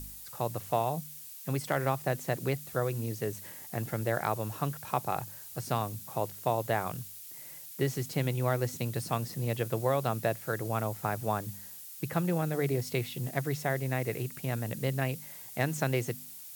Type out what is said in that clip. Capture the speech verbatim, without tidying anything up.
It's called The Fall. And we started off that set with Throwing Muses, and from their album Hunk Papa, a song called Fall Down. This is Tim, and you are listening to Songs from the Edge of the World on Bedford one oh five point one. We come to you on the radio station every Saturday night at eight p.m. and at midnight, and Sundays at